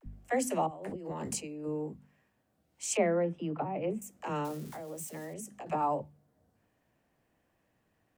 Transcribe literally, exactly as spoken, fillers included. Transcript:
first of all, we want to share with you guys, um, our listeners, about